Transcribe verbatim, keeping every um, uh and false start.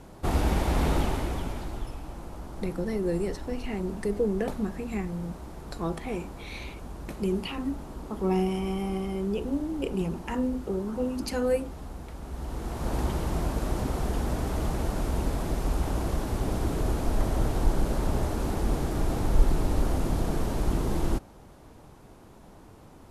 để có thể giới thiệu cho khách hàng những cái vùng đất mà khách hàng có thể đến thăm, hoặc là những địa điểm ăn uống vui chơi.